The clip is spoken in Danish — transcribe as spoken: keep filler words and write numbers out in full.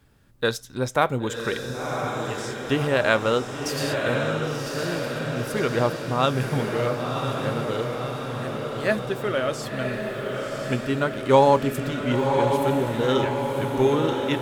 Lad os, lad os starte med Wes Craven. Yes. Det her er hvad? Jeg føler, vi har haft meget med ham at gøre. Ja, det føler jeg også, men... Men det er nok... Jo, det er fordi, vi selvfølgelig har lavet både et